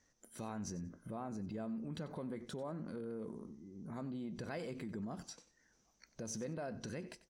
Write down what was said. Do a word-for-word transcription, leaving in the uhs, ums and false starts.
Wahnsinn, Wahnsinn. Die haben unter Konvektoren, äh, haben die Dreiecke gemacht, dass wenn da Dreck